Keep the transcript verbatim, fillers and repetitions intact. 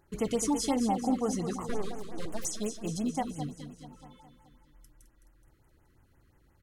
était essentiellement composé de chroniques, de dossiers et d'interviews.